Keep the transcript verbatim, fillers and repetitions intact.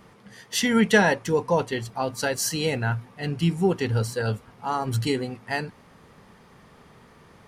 She retired to a cottage outside Siena and devoted herself almsgiving and